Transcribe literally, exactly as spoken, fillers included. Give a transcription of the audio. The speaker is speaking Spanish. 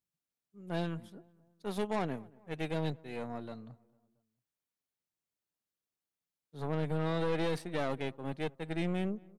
Bueno, se, se supone, éticamente, digamos, hablando. Se supone que uno debería decir, ya, ok, cometí este crimen,